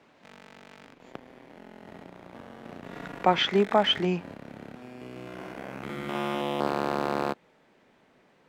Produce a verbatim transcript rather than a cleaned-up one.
пошли пошли